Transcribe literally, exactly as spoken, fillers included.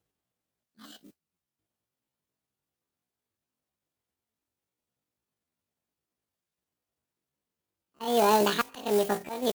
ايوه، ده حتى كان بيفكرني